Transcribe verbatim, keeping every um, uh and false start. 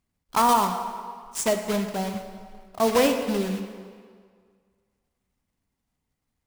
"Ah," said Gwynplaine, "awake, Moon."